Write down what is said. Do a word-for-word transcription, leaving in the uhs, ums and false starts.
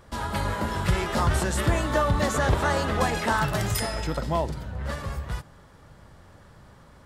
А чего так мало-то?